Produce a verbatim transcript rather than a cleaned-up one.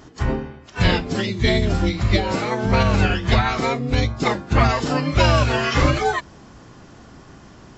Every day we gotta run, gotta make the problem better.